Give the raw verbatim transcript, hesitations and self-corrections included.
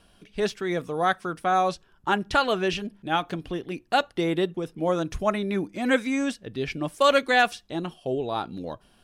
History of the Rockford Files on television, now completely updated with more than twenty new interviews, additional photographs, and a whole lot more.